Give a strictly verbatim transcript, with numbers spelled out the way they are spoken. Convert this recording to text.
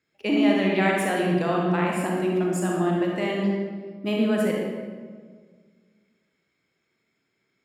Any other yard sale, you can go and buy something from someone, but then maybe was it